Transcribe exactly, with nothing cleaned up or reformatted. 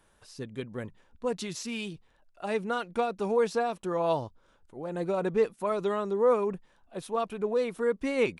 said Gudbrand. "But you see, I have not got the horse after all, for when I got a bit farther on the road, I swapped it away for a pig.